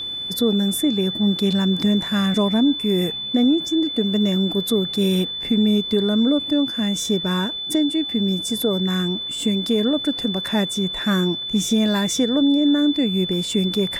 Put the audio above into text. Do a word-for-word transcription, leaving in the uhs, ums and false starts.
做能是列公给南端他若然句那你今的对不能够做给平民对那么落端看是吧根据平民制作能选给落着团不开机堂提醒那些农业能对预备选给